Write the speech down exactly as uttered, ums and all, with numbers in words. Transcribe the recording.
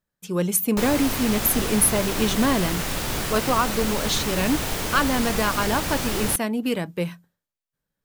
والاستمرار في نفس الإنسان إجمالاً، وتعد مؤشراً على مدى علاقة الإنسان بربه.